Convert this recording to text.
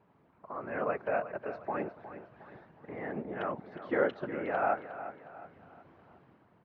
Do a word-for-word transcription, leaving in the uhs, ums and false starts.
on there like that at this point, and, you know, secure it to the, uh,